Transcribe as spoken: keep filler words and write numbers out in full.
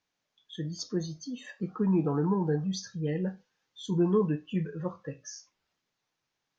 Ce dispositif est connu dans le monde industriel sous le nom de tube vortex.